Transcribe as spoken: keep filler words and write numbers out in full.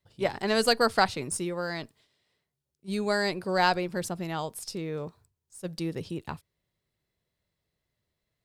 Yeah, and it was like refreshing. So you weren't you weren't grabbing for something else to subdue the heat after.